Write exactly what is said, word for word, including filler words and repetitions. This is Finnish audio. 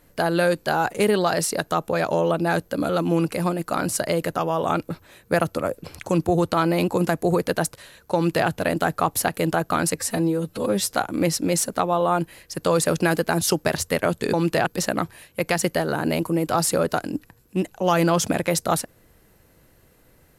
yrittää löytää erilaisia tapoja olla näyttämöllä mun kehoni kanssa, eikä tavallaan verrattuna, kun puhutaan niin kuin, tai puhuitte tästä komteatterin tai kapsäkin tai kansiksen jutuista, miss, missä tavallaan se toiseus näytetään superstereotyyppisena ja käsitellään niin kuin niitä asioita lainausmerkeistä taas